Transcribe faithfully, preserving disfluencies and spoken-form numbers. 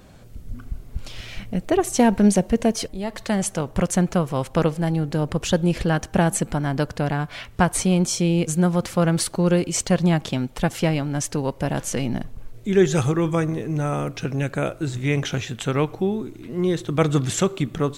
Teraz chciałabym zapytać, jak często procentowo w porównaniu do poprzednich lat pracy pana doktora pacjenci z nowotworem skóry i z czerniakiem trafiają na stół operacyjny? Ilość zachorowań na czerniaka zwiększa się co roku. Nie jest to bardzo wysoki procent,